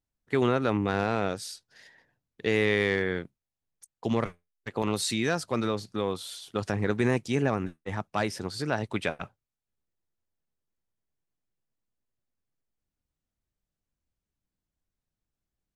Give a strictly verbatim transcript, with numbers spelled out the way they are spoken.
que una de las más eh, como re- reconocidas cuando los, los, los extranjeros vienen aquí es la bandeja paisa. No sé si la has escuchado.